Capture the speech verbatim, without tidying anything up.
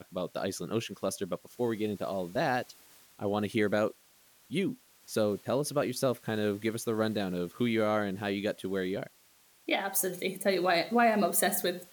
about the Iceland Ocean Cluster. But before we get into all of that, I want to hear about you. So tell us about yourself, kind of give us the rundown of who you are and how you got to where you are. Yeah, absolutely. I'll tell you why why I'm obsessed with